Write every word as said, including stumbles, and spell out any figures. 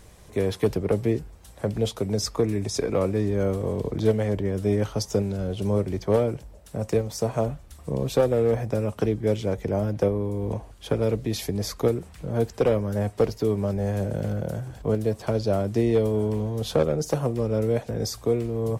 ايش كتب ربي. نحب نشكر الناس كل اللي سألوا عليا والجماهير الرياضية خاصة جمهور الإتوال، يعطيهم الصحة، وإن شاء الله الواحد على قريب يرجع كالعادة، وإن شاء الله ربي يشفي الناس الكل. هيك ترى معناها برتو معناها ولات حاجة عادية، وإن شاء الله نستحمل على رواحنا الناس الكل،